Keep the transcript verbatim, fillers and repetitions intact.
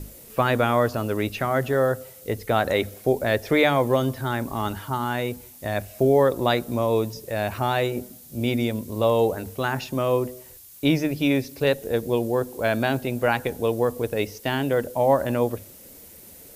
five hours on the recharger. It's got a, four, a three hour runtime on high, uh, four light modes, uh, high, medium, low, and flash mode. Easy to use clip. It will work, uh, mounting bracket will work with a standard or an over